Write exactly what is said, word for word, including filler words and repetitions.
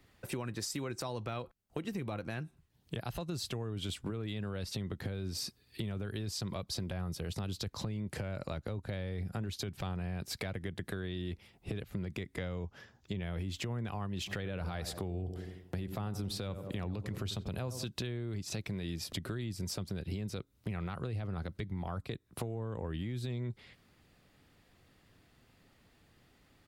if you want to just see what it's all about. What do you think about it, man? Yeah, I thought this story was just really interesting because, you know, there is some ups and downs there. It's not just a clean cut, like, okay, understood finance, got a good degree, hit it from the get-go. You know, he's joined the Army straight out of high school. He finds himself, you know, looking for something else to do. He's taking these degrees in something that he ends up, you know, not really having like a big market for or using.